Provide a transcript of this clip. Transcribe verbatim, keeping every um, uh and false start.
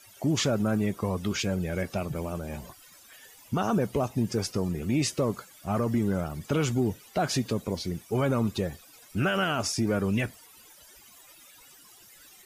kúšať na niekoho duševne retardovaného. Máme platný cestovný lístok a robíme vám tržbu, tak si to prosím uvedomte. Na nás si veru ne...